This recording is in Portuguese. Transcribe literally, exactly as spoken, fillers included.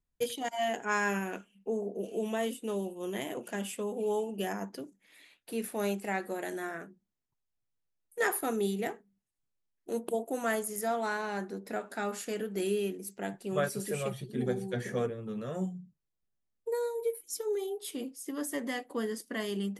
Deixa a, o, o o mais novo, né? O cachorro ou o gato, que for entrar agora na, na família, um pouco mais isolado, trocar o cheiro deles para que um Mas sinta o você não cheiro acha que ele do vai ficar outro. chorando, não? Dificilmente, se você der coisas para ele